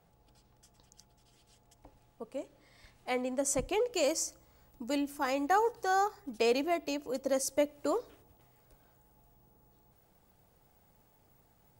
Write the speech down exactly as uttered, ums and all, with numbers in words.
Okay. And in the second case, we will find out the derivative with respect to